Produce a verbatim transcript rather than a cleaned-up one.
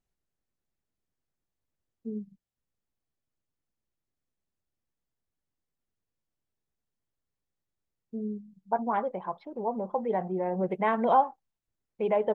Ừ. Ừ. Văn hóa thì phải học trước đúng không, nếu không thì làm gì là người Việt Nam nữa. Thì đây tớ